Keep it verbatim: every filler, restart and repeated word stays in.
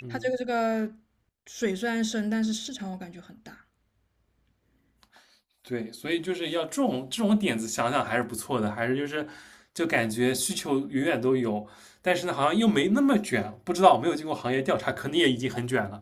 它这个这个水虽然深，但是市场我感觉很大。对，所以就是要这种这种点子想想还是不错的，还是就是就感觉需求永远都有，但是呢好像又没那么卷，不知道没有经过行业调查，可能也已经很卷了。